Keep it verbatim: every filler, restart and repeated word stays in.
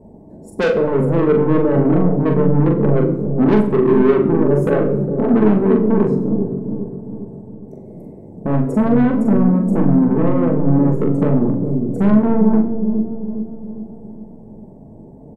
Stepping was really good on me, looking look like Mister Ed, you know, so I'm not really Christian. And time and time and time, Lord, Master, tell me, tell me.